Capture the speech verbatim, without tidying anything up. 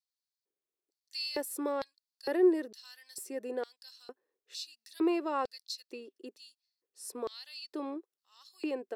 ते अस्मान् करनिर्धारणस्य दिनाङ्कः शीघ्रमेव आगच्छति इति स्मारयितुम् आहूयन्त।